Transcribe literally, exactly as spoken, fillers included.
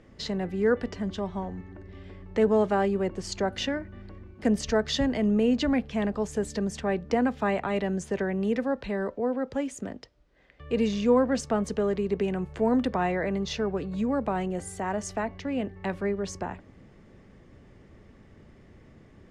of your potential home. They will evaluate the structure, construction, and major mechanical systems to identify items that are in need of repair or replacement. It is your responsibility to be an informed buyer and ensure what you are buying is satisfactory in every respect.